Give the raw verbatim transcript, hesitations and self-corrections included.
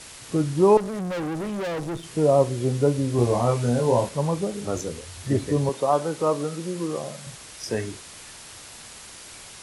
तो जो भी नजरी है जिस पे आप जिंदगी गुजार रहे हैं वो आपका मजहब है, मजहब है जिसके मुताबिक आप जिंदगी गुजार रहे हैं। सही।